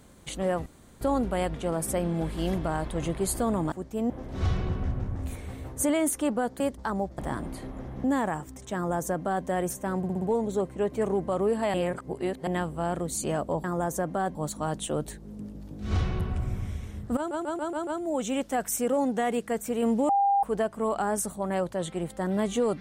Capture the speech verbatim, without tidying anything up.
تند به یک جلسه مهم به تاجیکستان آمد. پوتین زلنسکی به توییت اما بدند نرفت. چند لحظه بعد در استانبول مذاکرات روبروی هیئت اوکراین و روسیه چند لحظه بعد آغاز خواهد شد. و مهاجر تاکسیران در یکاترینبورگ کودک را از خانه آتش گرفتن نجات